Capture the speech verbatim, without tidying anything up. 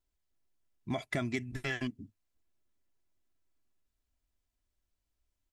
محكم جدا.